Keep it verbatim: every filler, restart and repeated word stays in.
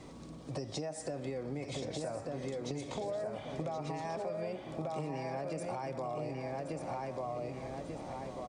the gist of your mixture. So of your just mixture. pour so about half of it about in there. I just eyeball it. In there. I just eyeball it. I just eyeball it.